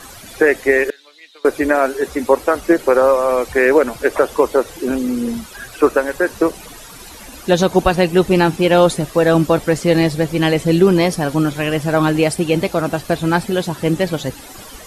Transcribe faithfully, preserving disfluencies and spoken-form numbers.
sé que el movimiento vecinal es importante para que, bueno, estas cosas mmm, surtan efecto. Los ocupas del club financiero se fueron por presiones vecinales el lunes, algunos regresaron al día siguiente con otras personas y los agentes los echaron.